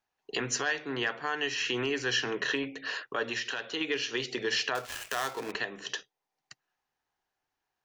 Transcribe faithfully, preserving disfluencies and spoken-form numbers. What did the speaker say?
Im Zweiten Japanisch-Chinesischen Krieg war die strategisch wichtige Stadt stark umkämpft.